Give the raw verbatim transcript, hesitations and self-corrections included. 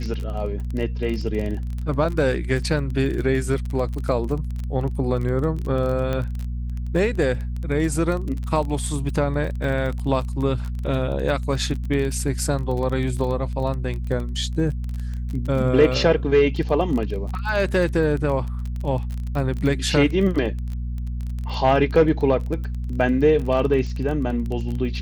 Razer abi. Net Razer yani. Ben de geçen bir Razer kulaklık aldım. Onu kullanıyorum. Ee, neydi? Razer'ın kablosuz bir tane e, kulaklığı e, yaklaşık bir seksen dolara yüz dolara falan denk gelmişti. Black Shark V iki falan mı acaba? Evet evet evet o. O. Hani Black Shark. Şey diyeyim mi? Harika bir kulaklık. Bende vardı eskiden. Ben bozulduğu için